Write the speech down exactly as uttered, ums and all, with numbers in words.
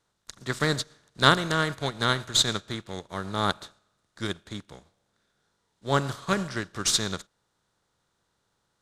Dear friends, ninety-nine point nine percent of people are not good people. one hundred percent of